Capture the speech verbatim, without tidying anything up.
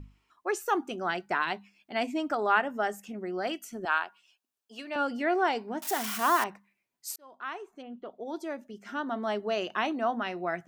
or something like that. And I think a lot of us can relate to that. You know, you're like, what the heck? So I think the older I've become, I'm like, wait, I know my worth.